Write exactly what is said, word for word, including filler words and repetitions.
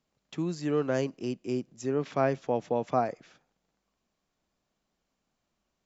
two zero nine eight eight zero five four four five.